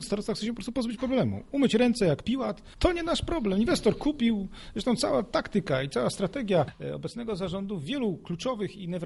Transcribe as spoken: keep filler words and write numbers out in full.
Starostwa chce się po prostu pozbyć problemu. Umyć ręce jak Piłat, to nie nasz problem. Inwestor kupił, zresztą cała taktyka i cała strategia obecnego zarządu w wielu kluczowych i